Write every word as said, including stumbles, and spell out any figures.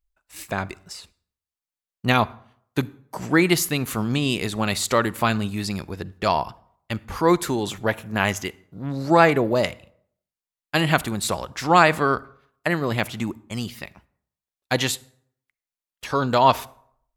fabulous. Now, the greatest thing for me is when I started finally using it with a D A W, and Pro Tools recognized it right away. I didn't have to install a driver. I didn't really have to do anything. I just turned off